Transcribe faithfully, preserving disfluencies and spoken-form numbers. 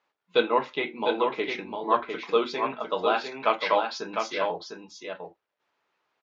The Northgate Mall location marked the closing of the last Gottschalks in Seattle.